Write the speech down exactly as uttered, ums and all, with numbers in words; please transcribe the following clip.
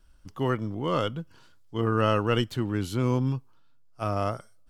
Gordon Wood. We're uh, ready to resume uh,